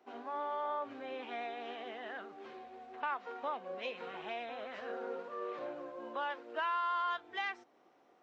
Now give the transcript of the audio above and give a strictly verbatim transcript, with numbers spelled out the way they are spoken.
Mom may have, Papa may have, but God bless